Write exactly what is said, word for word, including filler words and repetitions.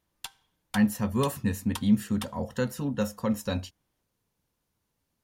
Ein Zerwürfnis mit ihm führte auch dazu, dass Konstantin